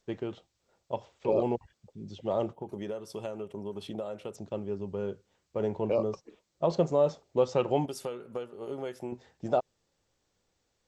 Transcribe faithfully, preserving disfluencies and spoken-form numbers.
entwickelt. Auch für Ja, Ono, dass ich mir angucke, wie der das so handelt und so, dass ich ihn da einschätzen kann, wie er so bei, bei den Kunden ja. ist. Aber ist ganz nice. Läufst halt rum, bist halt bei irgendwelchen, die sind